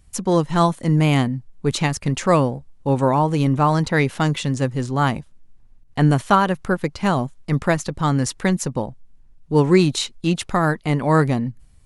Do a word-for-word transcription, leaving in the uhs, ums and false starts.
principle of health in man, which has control over all the involuntary functions of his life, and the thought of perfect health impressed upon this principle will reach each part and organ